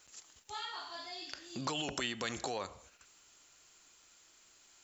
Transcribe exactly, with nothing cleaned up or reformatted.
глупый ебанько